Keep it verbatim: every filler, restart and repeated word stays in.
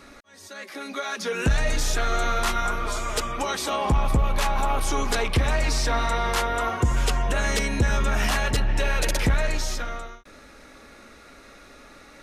Say congratulations, work so hard, forgot how to vacation. They ain't never had the dedication.